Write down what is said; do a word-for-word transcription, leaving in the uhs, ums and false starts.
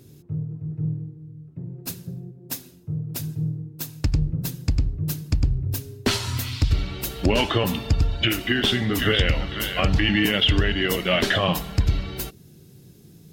Welcome to Piercing the Veil on B B S radio dot com.